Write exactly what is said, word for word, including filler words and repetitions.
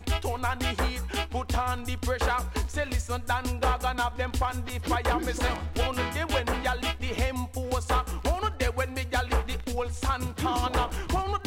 turn on the heat, put on the pressure. Say listen, Dan Gagan have them pan the fire. Me say one day when me a lick the hem poster, one day when me a lick the old Santana, one